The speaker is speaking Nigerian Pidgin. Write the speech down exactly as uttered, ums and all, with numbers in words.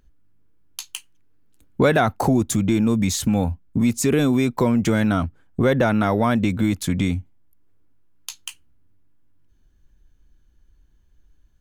Weather cool today no be small. With rain wey come join am, weather na one degree today.